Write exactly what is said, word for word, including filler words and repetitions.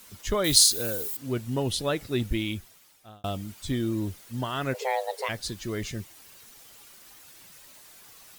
the choice uh, would most likely be um, to monitor the tax situation